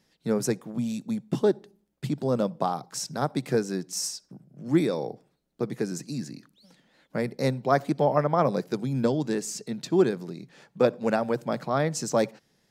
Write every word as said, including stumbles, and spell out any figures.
You know, it's like we we put people in a box, not because it's real, but because it's easy, right? And black people aren't a monolith. That we know this intuitively. But when I'm with my clients, it's like,